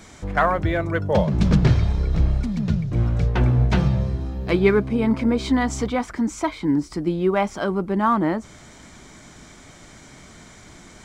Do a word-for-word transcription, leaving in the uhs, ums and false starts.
Caribbean Report. A European Commissioner suggests concessions to the U S over bananas.